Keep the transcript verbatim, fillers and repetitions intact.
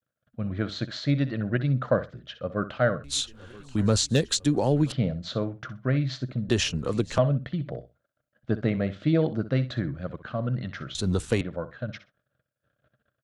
When we have succeeded in ridding Carthage of her tyrants, we must next do all we can so to raise the condition of the common people, that they may feel that they too have a common interest in the fate of our country.